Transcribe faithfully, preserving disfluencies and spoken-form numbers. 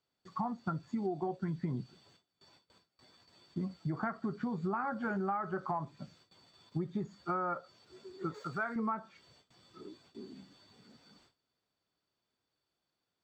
constant, C will go to infinity. See? You have to choose larger and larger constants, which is uh, very much